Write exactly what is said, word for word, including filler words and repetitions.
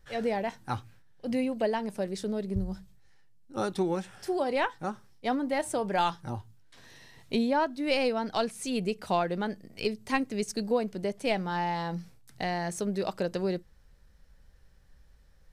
Ja, det er det. Ja. Og du jobber lenge for Visjon Norge nå? Ja, to år. To år, ja? Ja. Ja, men det er så bra. Ja. Ja, du er jo en allsidig kar, du, men jeg tenkte vi skulle gå inn på det temaet eh, som du akkurat har vært